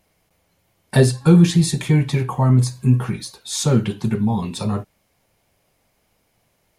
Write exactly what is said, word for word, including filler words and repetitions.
As overseas security requirements increased, so did the demands on our